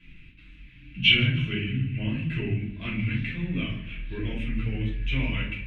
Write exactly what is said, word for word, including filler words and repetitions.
Jacqueline, Michael, and Nicola were often called Jack